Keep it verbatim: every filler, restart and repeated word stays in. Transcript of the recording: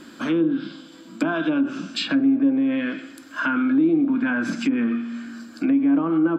بعد از شنیدن حمله این بوده است که نگران نباید